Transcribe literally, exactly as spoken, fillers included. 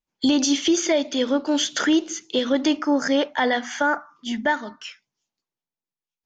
L'édifice a été reconstruite et redécorée à la fin du baroque.